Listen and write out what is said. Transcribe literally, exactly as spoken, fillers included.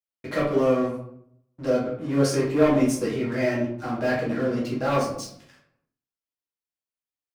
a couple of the U S A P L meets that he ran um, back in the early two thousands.